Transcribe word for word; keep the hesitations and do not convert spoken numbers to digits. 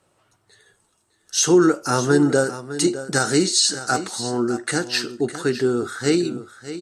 Saul Armendariz apprend le catch auprès de Ray